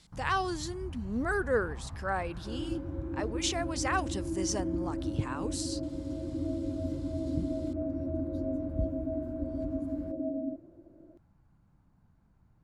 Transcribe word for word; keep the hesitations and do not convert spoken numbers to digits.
"Thousand murders!" cried he. "I wish I was out of this unlucky house."